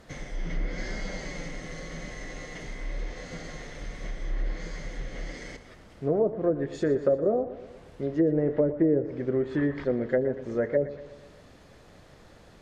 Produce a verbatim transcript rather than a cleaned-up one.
Ну вот, вроде все и собрал. Недельная эпопея с гидроусилителем наконец-то заканчивается.